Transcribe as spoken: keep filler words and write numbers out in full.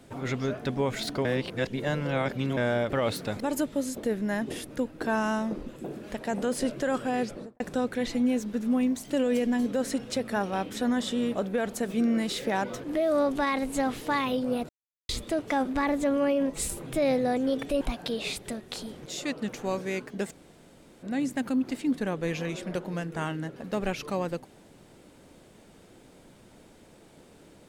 Żeby to było wszystko proste. Bardzo pozytywne. Sztuka, taka dosyć trochę, tak to określę, niezbyt w moim stylu, jednak dosyć ciekawa. Przenosi odbiorcę w inny świat. Było bardzo fajnie. Sztuka w bardzo moim stylu, nigdy takiej sztuki. Świetny człowiek. No i znakomity film, który obejrzeliśmy, dokumentalny. Dobra szkoła dokumentalna.